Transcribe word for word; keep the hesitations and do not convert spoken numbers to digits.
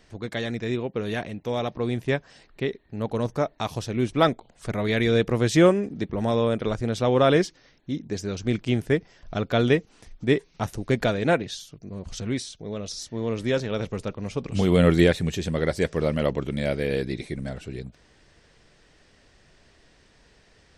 Fuqueca ya ni te digo, pero ya en toda la provincia que no conozca a José Luis Blanco, ferroviario de profesión, diplomado en Relaciones Laborales y desde dos mil quince alcalde de Azuqueca de Henares. José Luis, muy buenos, muy buenos días y gracias por estar con nosotros. Muy buenos días y muchísimas gracias por darme la oportunidad de dirigirme a los oyentes.